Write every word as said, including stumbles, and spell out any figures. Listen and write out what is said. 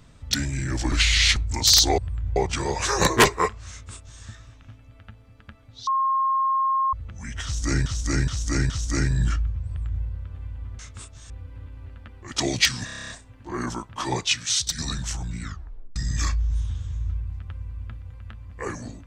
Dinghy of a ship the Saja. Weak thing, thing, thing, thing. I told you, if I ever caught you stealing from you, I will